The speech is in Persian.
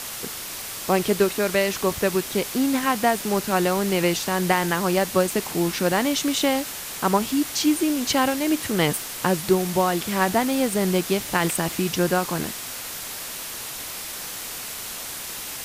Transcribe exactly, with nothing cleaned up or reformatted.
با اینکه دکتر بهش گفته بود که این حد از مطالعه و نوشتن در نهایت باعث کور شدنش میشه، اما هیچ چیزی نیچه رو نمیتونست از دنبال کردن یه زندگی فلسفی جدا کنه.